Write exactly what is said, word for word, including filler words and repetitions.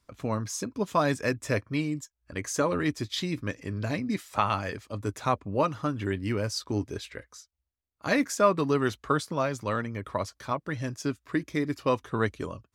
platform simplifies EdTech needs and accelerates achievement in ninety-five of the top one hundred U S school districts. iExcel delivers personalized learning across a comprehensive pre-K through twelve curriculum